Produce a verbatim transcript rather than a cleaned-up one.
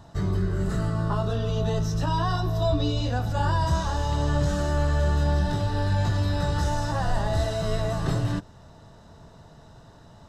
I believe it's time for me to fly.